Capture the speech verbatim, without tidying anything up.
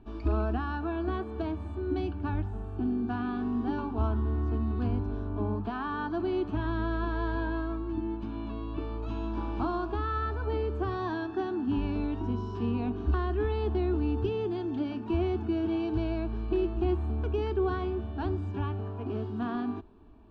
But our last best may Carson van the wanton wit o' Galloway town. O Galloway town, come here to shear. I'd rather we'd gi'en him the good goody mare. He kissed the good wife and struck the good man.